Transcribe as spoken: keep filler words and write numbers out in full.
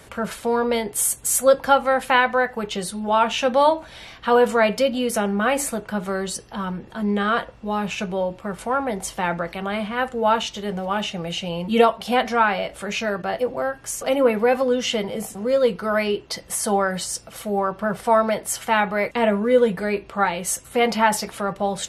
Performance slipcover fabric, which is washable. However, I did use on my slipcovers um, a not washable performance fabric, and I have washed it in the washing machine. You don't can't dry it for sure, but it works. Anyway, Revolution is a really great source for performance fabric at a really great price. Fantastic for upholstery.